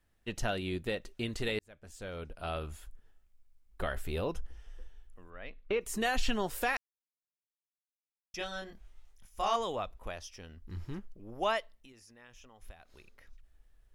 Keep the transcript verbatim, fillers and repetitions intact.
to tell you that in today's episode of Garfield, right, it's National Fat. John, follow-up question. Mm-hmm. What is National Fat Week?